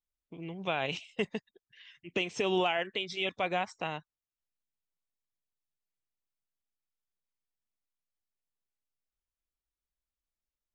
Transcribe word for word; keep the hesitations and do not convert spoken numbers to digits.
Não vai. Não tem celular, não tem dinheiro pra gastar.